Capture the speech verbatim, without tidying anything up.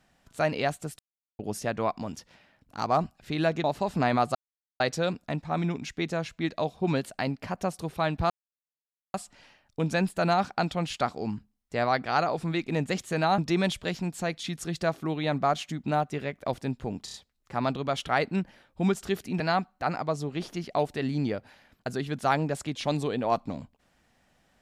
sein erstes Borussia Dortmund. Aber Fehler gibt es auf Hoffenheimer Seite. Ein paar Minuten später spielt auch Hummels einen katastrophalen Pass und senzt danach Anton Stach um. Der war gerade auf dem Weg in den sechzehner und dementsprechend zeigt Schiedsrichter Florian Bartstübner direkt auf den Punkt. Kann man drüber streiten. Hummels trifft ihn danach dann aber so richtig auf der Linie. Also ich würde sagen, das geht schon so in Ordnung.